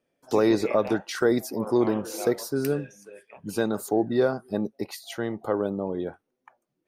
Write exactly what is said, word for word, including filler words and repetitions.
Displays other traits including sexism, xenophobia, and extreme paranoia.